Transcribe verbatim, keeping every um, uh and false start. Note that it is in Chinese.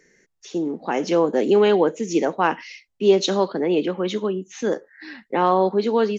挺怀旧的，因为我自己的话毕业之后可能也就回去过一次，然后回去过一